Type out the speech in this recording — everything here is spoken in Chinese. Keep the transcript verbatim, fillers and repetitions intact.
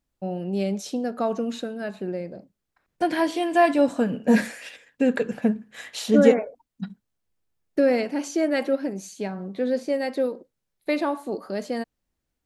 嗯，年轻的高中生啊之类的。但他现在就很这个很时间。对，对，他现在就很香，就是现在就非常符合现在。